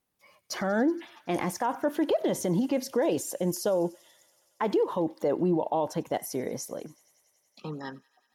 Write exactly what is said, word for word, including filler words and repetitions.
turn and ask God for forgiveness, and he gives grace. And so I do hope that we will all take that seriously. Amen.